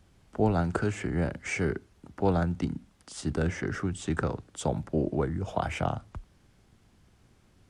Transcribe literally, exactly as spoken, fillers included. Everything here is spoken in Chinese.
波兰科学院是波兰顶级的学术机构，总部位于华沙。